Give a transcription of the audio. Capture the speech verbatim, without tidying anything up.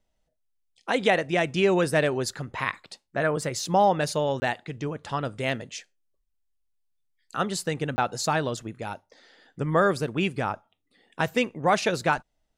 I get it. The idea was that it was compact, that it was a small missile that could do a ton of damage. I'm just thinking about the silos we've got, the M I R Vs that we've got. I think Russia's got